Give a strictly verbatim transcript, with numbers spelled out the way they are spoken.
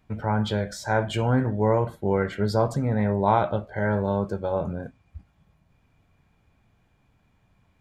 projects have joined WorldForge, resulting in a lot of parallel development.